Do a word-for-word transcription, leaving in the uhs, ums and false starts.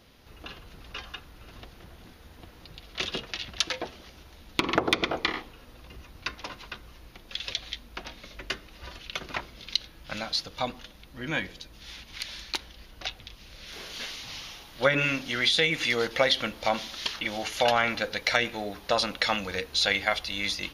And that's the pump removed. When you receive your replacement pump, you will find that the cable doesn't come with it, so you have to use the